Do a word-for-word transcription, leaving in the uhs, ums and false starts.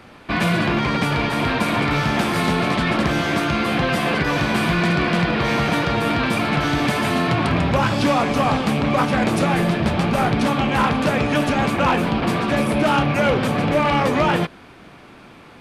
Rock your drop, rock and tight. They're coming after you tonight. It's not new, you're right.